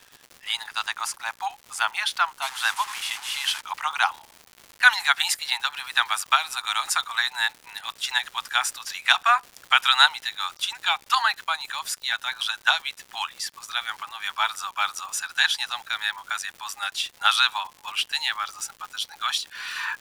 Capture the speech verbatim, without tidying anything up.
Link do tego sklepu zamieszczam także w opisie dzisiejszego programu. Kamil Gapiński, dzień dobry, witam Was bardzo gorąco. Kolejny odcinek podcastu Trigapa. Patronami tego odcinka Tomek Panikowski, a także Dawid Pulis. Pozdrawiam panowie bardzo, bardzo serdecznie. Tomka miałem okazję poznać na żywo w Olsztynie, bardzo sympatyczny gość.